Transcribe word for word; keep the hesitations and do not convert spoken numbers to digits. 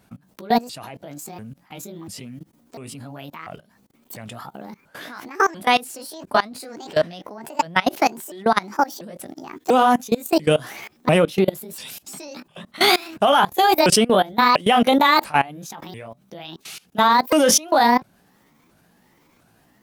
不论是小孩本身还是母亲，都已经很伟大了，这样就好了。好，然后我们再持续关注那个美国这个奶粉之乱后续会怎么样？对啊，其实是一个蛮有趣的事情。是。好了，最后一则新闻，那一样跟大家谈小朋友。对，那这个新闻。